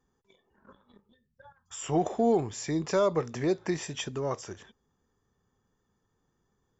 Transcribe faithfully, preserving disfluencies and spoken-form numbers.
сухум сентябрь две тысячи двадцать